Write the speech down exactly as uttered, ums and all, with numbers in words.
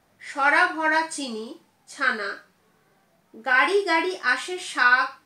সরা ভরা চিনি ছানা, গাড়ি গাড়ি আসে শাক